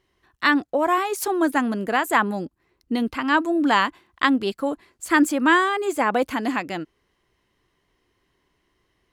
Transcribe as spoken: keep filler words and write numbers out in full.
आं अरायसम मोजां मोनग्रा जामुं, नोंथाङा बुंब्ला आं बेखौ सानसेमानि जाबाय थानो हागोन।